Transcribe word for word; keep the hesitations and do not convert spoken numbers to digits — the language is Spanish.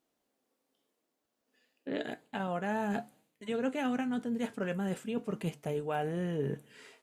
Eh, Ahora, yo creo que ahora no tendrías problema de frío porque está igual.